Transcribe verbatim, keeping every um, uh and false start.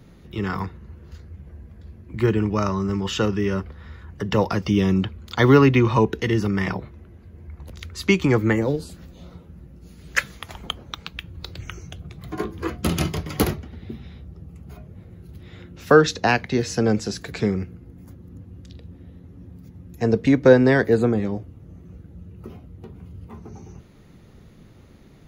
you know, good and well, and then we'll show the uh, adult at the end. I really do hope it is a male. Speaking of males, first Actias sinensis cocoon. And the pupa in there is a male.